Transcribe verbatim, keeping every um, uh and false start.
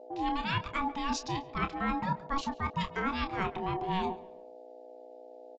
कैमराक अंत्येष्टि काठमांडूक पशुपति आर्य घाट में भेल।